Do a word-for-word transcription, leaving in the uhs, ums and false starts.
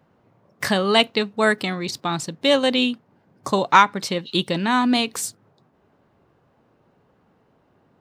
collective work and responsibility, cooperative economics,